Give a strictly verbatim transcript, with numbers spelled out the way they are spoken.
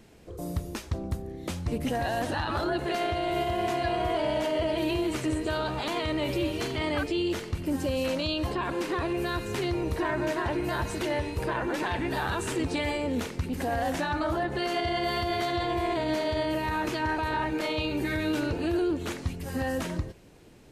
Because I'm on the base. Crystal energy, energy containing carbon, hydrogen, oxygen, carbon, hydrogen, oxygen, carbon, hydrogen, oxygen. Because I'm a lipid, I've got a main groove. Because